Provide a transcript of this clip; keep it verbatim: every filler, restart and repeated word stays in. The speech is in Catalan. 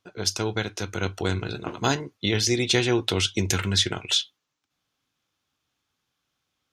Està oberta per a poemes en alemany i es dirigeix a autors internacionals.